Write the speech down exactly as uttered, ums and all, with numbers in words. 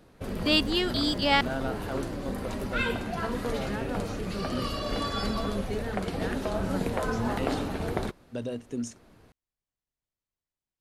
Did you eat yet? لا لا حاولت بدأت تمسك.